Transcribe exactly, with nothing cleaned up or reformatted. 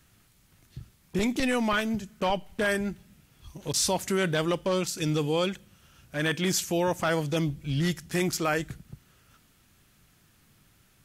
Think in your mind top ten software developers in the world, and at least four or five of them leak things like